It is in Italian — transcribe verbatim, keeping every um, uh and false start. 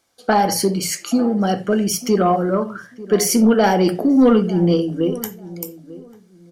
sparso di schiuma e polistirolo per simulare i cumuli di neve.